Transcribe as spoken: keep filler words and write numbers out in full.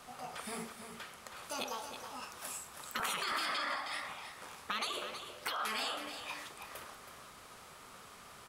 Okay. Ready? Go. Ready?